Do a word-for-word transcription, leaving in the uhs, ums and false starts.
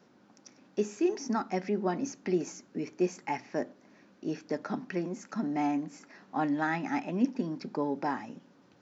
It seems not everyone is pleased with this effort, if the complaints comments online are anything to go by.